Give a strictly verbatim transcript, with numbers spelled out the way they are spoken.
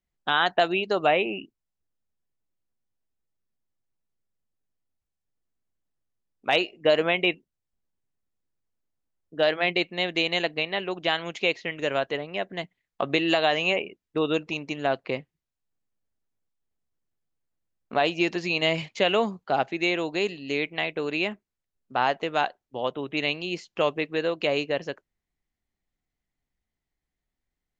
हाँ तभी तो भाई। भाई गवर्नमेंट गवर्नमेंट इतने देने लग गई ना, लोग जानबूझ के एक्सीडेंट करवाते रहेंगे अपने, और बिल लगा देंगे दो दो तीन तीन लाख के। भाई ये तो सीन है। चलो काफी देर हो गई, लेट नाइट हो रही है। बातें बात बहुत होती रहेंगी इस टॉपिक पे, तो क्या ही कर सकते।